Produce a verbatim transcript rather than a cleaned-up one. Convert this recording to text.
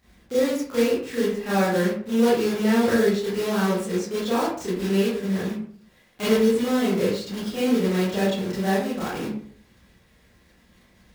There is great truth, however, in what you have now urged of the allowances which ought to be made for him, and it is my wish to be candid in my judgment of everybody.